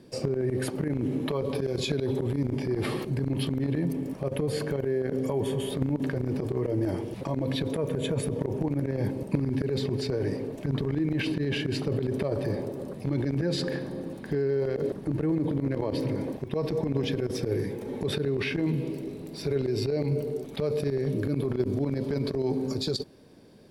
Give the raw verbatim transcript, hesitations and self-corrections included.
Să exprim toate acele cuvinte de mulțumire a toți care au susținut candidatura mea. Am acceptat această propunere în interesul țării, pentru liniște și stabilitate. Mă gândesc că împreună cu dumneavoastră, cu toată conducerea țării, o să reușim să realizăm toate gândurile bune pentru acest